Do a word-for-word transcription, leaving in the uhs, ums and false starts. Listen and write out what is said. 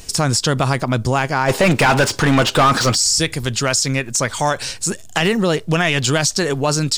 telling the story about how I got my black eye. Thank God that's pretty much gone because I'm sick of addressing it. It's like hard. I didn't really, when I addressed it, it wasn't